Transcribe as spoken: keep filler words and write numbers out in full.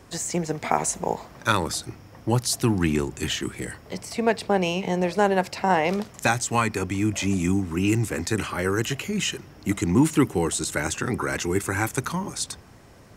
It just seems impossible. Allison, what's the real issue here? It's too much money, and there's not enough time. That's why W G U reinvented higher education. You can move through courses faster and graduate for half the cost.